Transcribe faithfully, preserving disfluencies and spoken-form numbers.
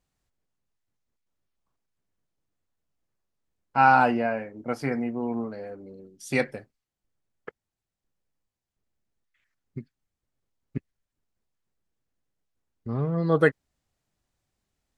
Ah, ya, en Resident Evil el siete. No, no te...